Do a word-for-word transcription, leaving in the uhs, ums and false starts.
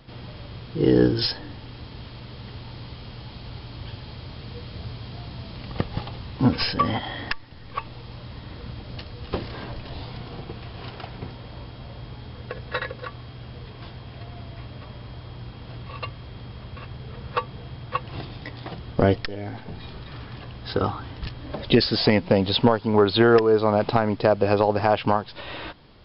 is let's see. Right there. So just the same thing, just marking where zero is on that timing tab that has all the hash marks.